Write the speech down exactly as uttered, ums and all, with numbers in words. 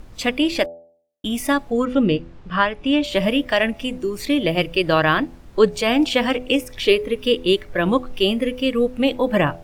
छठी शताब्दी ईसा पूर्व में भारतीय शहरीकरण की दूसरी लहर के दौरान उज्जैन शहर इस क्षेत्र के एक प्रमुख केंद्र के रूप में उभरा।